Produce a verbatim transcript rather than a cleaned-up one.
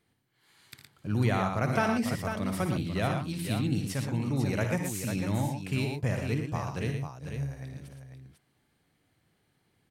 Lui ha quaranta anni, si è fatto una famiglia, il film inizia con lui ragazzino che perde il padre,